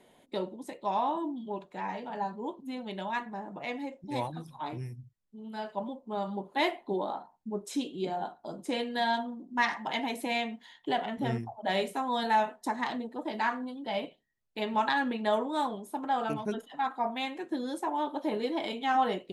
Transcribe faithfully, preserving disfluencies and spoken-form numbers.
kiểu cũng sẽ có một cái gọi là group riêng về nấu ăn mà bọn em hay hay Nhóm. theo Ừ. dõi. Ừ, có một một page của một chị ờ, ở trên ờ, mạng bọn em hay xem. Thế là bọn em theo Ừ. dõi ở đấy, xong rồi là chẳng hạn mình có thể đăng những cái cái món ăn mình nấu đúng không, xong bắt đầu là Công mọi thức. người sẽ vào comment các thứ, xong rồi có thể liên hệ với nhau để